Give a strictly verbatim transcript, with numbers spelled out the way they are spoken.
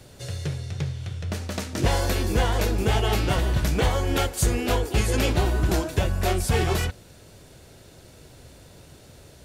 ななななな夏の泉を奪還せよ。